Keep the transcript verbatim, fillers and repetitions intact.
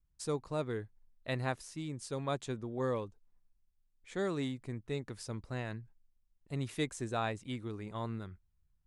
so clever, and have seen so much of the world. Surely you can think of some plan." And he fixed his eyes eagerly on them.